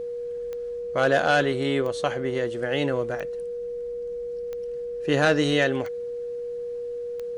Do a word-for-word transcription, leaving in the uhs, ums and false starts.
وعلى آله وصحبه أجمعين، وبعد. في هذه المحاضرة